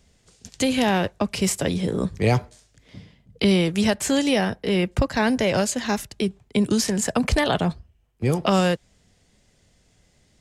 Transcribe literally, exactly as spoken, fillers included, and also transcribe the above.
det her orkester, I havde. Ja. Øh, vi har tidligere øh, på Karndag også haft et, en udsendelse om knallerter. Jo. Og